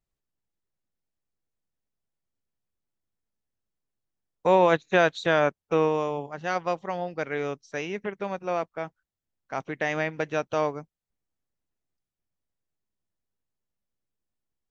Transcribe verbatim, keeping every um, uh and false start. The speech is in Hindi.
ओ अच्छा अच्छा, तो अच्छा आप वर्क फ्रॉम होम कर रहे हो, सही है फिर तो, मतलब आपका काफी टाइम वाइम बच जाता होगा।